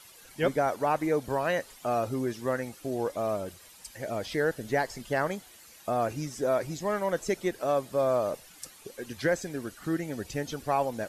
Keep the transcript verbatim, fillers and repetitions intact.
Yep. We got Robbie O'Brien, uh, who is running for uh, uh, sheriff in Jackson County. Uh, he's uh, he's running on a ticket of uh, addressing the recruiting and retention problem that